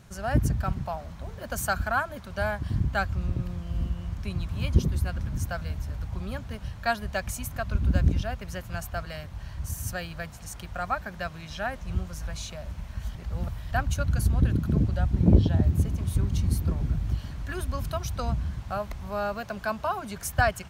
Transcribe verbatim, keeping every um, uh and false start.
Называется компаунд. Это с охраной, туда так ты не въедешь, то есть надо предоставлять документы. Каждый таксист, который туда въезжает, обязательно оставляет свои водительские права, когда выезжает, ему возвращают. Там четко смотрят, кто куда приезжает, с этим все очень строго. Плюс был в том, что в этом компаунде, кстати,